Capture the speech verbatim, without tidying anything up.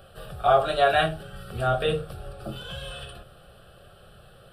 आपने जाना है यहाँ पे